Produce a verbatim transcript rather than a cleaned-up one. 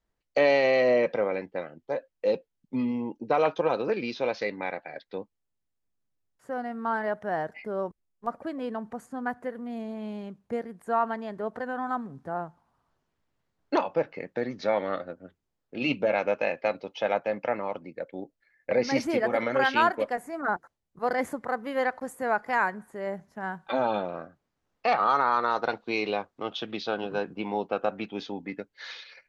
eh, prevalentemente. E, mh, dall'altro lato dell'isola sei in mare aperto. Sono in mare aperto, ma quindi non posso mettermi per rizoma, niente, devo prendere una muta. No, perché per Izoma, eh, libera da te, tanto c'è la tempra nordica, tu Ma sì, resisti la pure a meno tempura cinque. nordica, sì, ma vorrei sopravvivere a queste vacanze, cioè. Ah, eh, no, no, no, tranquilla, non c'è bisogno de- di muta, t'abitui subito.